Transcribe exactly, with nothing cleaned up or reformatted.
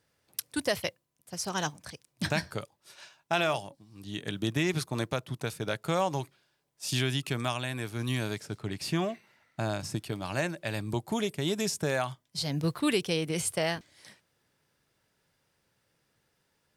Tout à fait, ça sera à la rentrée. D'accord. Alors, on dit L B D parce qu'on n'est pas tout à fait d'accord. Donc, si je dis que Marlène est venue avec sa collection, euh, c'est que Marlène, elle aime beaucoup les cahiers d'Esther. J'aime beaucoup les cahiers d'Esther.